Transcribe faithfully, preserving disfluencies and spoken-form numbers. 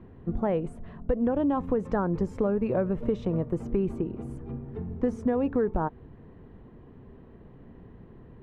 in place, but not enough was done to slow the overfishing of the species. The snowy grouper